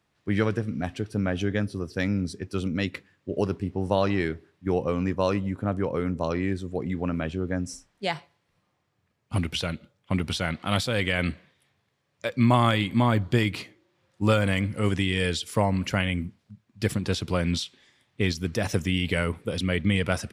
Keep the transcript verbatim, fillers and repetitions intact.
But if you have a different metric to measure against other things, it doesn't make what other people value your only value. You can have your own values of what you want to measure against. Yeah. one hundred percent. one hundred percent. And I say again, my my big learning over the years from training different disciplines is the death of the ego that has made me a better